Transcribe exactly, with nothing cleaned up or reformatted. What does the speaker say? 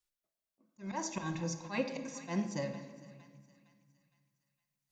The restaurant was quite expensive.